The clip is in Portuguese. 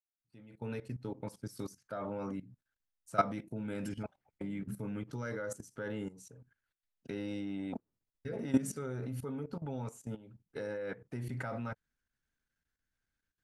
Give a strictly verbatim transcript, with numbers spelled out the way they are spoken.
que me conectou com as pessoas que estavam ali, sabe, comendo junto comigo. Foi muito legal essa experiência. E, e é isso, e foi muito bom, assim, é, ter ficado